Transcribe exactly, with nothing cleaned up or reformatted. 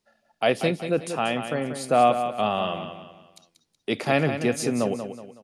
I think the time frame stuff, um, it kind of gets in the